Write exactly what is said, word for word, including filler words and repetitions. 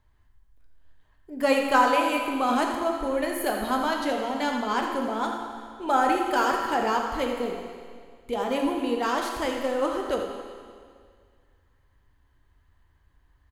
ગઈકાલે એક મહત્ત્વપૂર્ણ સભામાં જવાના માર્ગમાં મારી કાર ખરાબ થઈ ગઈ ત્યારે હું નિરાશ થઈ ગયો હતો.